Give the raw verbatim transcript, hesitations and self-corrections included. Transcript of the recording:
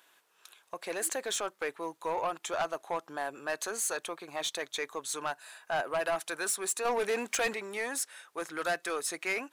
Okay, let's take a short break. We'll go on to other court ma matters, uh, talking hashtag Jacob Zuma uh, right after this. We're still within trending news with Lorato Sekeng.